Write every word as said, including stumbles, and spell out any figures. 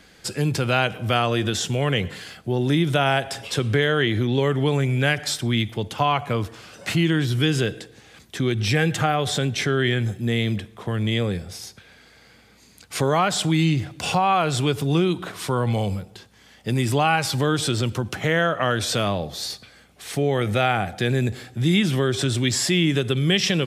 into that valley this morning. We'll leave that to Barry, who, Lord willing, next week will talk of Peter's visit to a Gentile centurion named Cornelius. For us, we pause with Luke for a moment in these last verses and prepare ourselves for that. And in these verses, we see that the mission of